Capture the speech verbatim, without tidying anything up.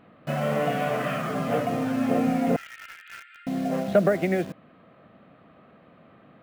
Some breaking news.